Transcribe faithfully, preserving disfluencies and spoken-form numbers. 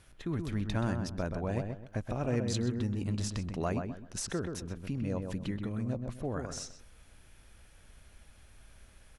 Two or three times, by the way, I thought I observed in the indistinct light the skirts of a female figure going up before us.